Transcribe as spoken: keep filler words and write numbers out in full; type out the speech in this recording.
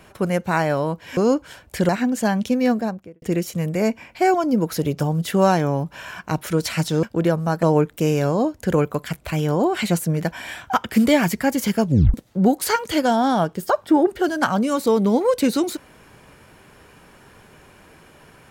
보내봐요. 들어 항상 김희영과 함께 들으시는데 혜영 언니 목소리 너무 좋아요. 앞으로 자주 우리 엄마가 올게요. 들어올 것 같아요. 하셨습니다. 아 근데 아직까지 제가 목 상태가 썩 좋은 편은 아니어서 너무 죄송스러워요.